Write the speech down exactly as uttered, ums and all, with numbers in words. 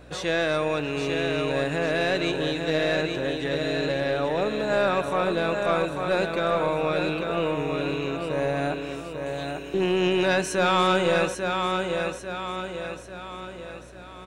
والنهار إذا تجلى وما خلق الذكر والأنثى إن سعي